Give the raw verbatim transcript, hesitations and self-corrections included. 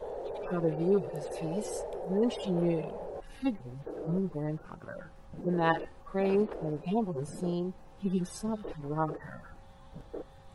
how the view of his face, then she knew it had been her own grandfather. When that crave for the gamble was seen, he sobbed around her.